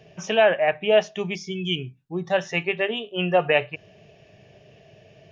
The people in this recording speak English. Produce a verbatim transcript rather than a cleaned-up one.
Chancellor appears to be singing with her secretary in the background.